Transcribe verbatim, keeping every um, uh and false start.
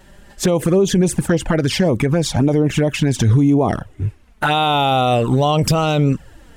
So for those who missed the first part of the show, give us another introduction as to who you are. Uh, long-time